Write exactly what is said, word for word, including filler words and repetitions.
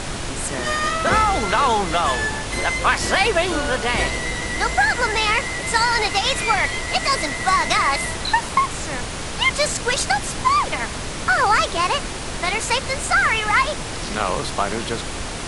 sir. No, no, no. For saving the day. No problem there. It's all in a day's work. It doesn't bug us. Professor, you just squished that spider. Oh, I get it. Better safe than sorry, right? No, spiders just